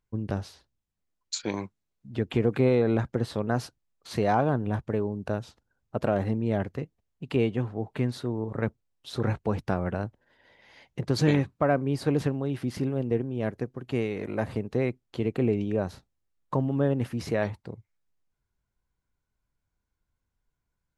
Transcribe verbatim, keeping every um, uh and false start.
preguntas. Sí, Yo quiero que las personas se hagan las preguntas a través de mi arte y que ellos busquen su, re- su respuesta, ¿verdad? sí, Entonces, para mí suele ser muy difícil vender mi arte porque la gente quiere que le digas, ¿cómo me beneficia esto?